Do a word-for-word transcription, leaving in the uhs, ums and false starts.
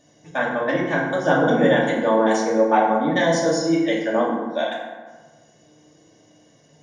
فناوری تنها زمانی به نفع دام اسبی و قوانین اساسی احترام می‌گذارد.